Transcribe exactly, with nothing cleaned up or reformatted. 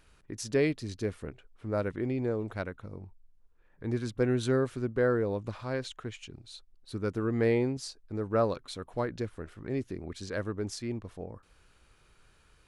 Its date is different from that of any known catacomb, and it has been reserved for the burial of the highest Christians, so that the remains and the relics are quite different from anything which has ever been seen before.